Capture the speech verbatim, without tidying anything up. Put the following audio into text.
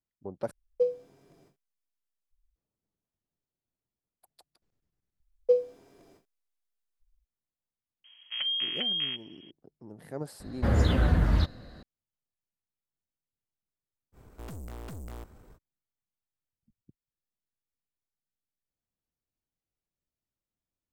منتخب. يعني من خمس سنين مثلا.